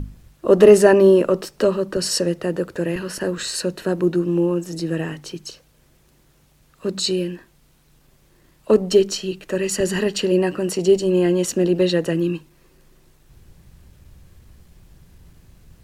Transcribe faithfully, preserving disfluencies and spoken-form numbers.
odrezaní od tohoto sveta, do ktorého sa už sotva budú môcť vrátiť. Od žien, od detí, ktoré sa zhrčili na konci dediny a nesmeli bežať za nimi.